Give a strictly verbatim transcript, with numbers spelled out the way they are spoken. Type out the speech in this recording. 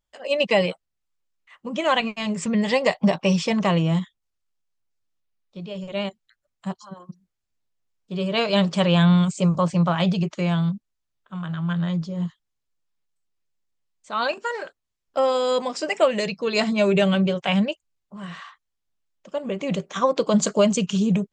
Ini kali ya. Mungkin orang yang sebenarnya nggak nggak passion kali ya. Jadi akhirnya, uh, uh, jadi akhirnya yang cari yang simple-simple aja gitu, yang aman-aman aja. Soalnya kan, eh, maksudnya kalau dari kuliahnya udah ngambil teknik, wah, itu kan berarti udah tahu tuh konsekuensi kehidupan.